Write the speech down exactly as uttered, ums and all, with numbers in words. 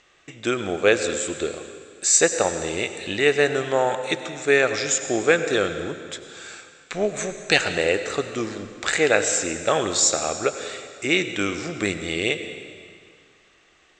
de mauvaises odeurs. Cette année, l'événement est ouvert jusqu'au vingt et un août pour vous permettre de vous prélasser dans le sable et de vous baigner